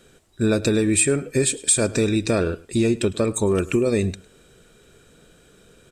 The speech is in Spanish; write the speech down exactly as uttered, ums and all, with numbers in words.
La televisión es satelital y hay total cobertura de internet.